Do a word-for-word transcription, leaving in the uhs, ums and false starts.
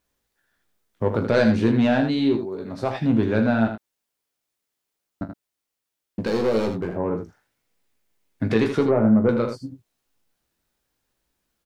هو كان طالع من الجيم يعني ونصحني باللي انا. انت ايه رايك بالحوار ده؟ انت ليك خبره على المجال ده اصلا؟